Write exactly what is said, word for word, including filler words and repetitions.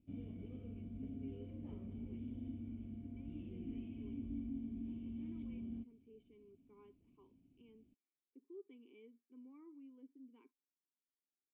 With God's help. And the cool thing is, the more we listen to that